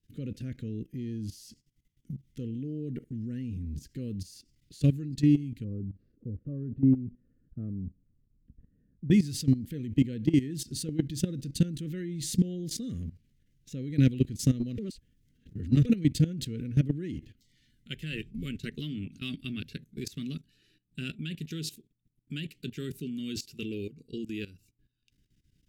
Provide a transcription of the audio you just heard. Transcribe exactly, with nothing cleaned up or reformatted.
got to tackle is the Lord reigns, God's sovereignty, God's authority. Um, these are some fairly big ideas, so we've decided to turn to a very small psalm. So we're going to have a look at Psalm one. Why don't we turn to it and have a read? Okay, won't take long. I, I might take this one. Uh, make a joyful, make a joyful noise to the Lord, all the earth.